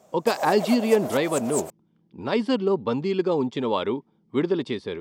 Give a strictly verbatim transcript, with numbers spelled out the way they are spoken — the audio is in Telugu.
ఒక అల్జీరియన్ డ్రైవర్ను నైజర్లో బందీలుగా ఉంచిన వారు విడుదల చేశారు.